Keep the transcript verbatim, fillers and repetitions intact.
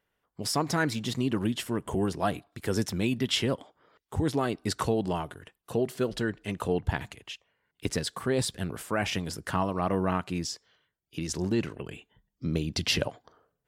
Well, sometimes you just need to reach for a Coors Light because it's made to chill. Coors Light is cold lagered, cold filtered, and cold packaged. It's as crisp and refreshing as the Colorado Rockies. It is literally made to chill.